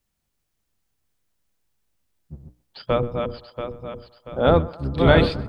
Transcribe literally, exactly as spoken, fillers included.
Krass, krass, krass. Ja, gleich,